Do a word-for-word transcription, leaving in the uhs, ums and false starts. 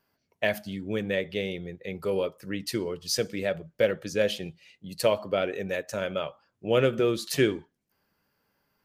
after you win that game and, and go up three two, or just simply have a better possession. You talk about it in that timeout. One of those two,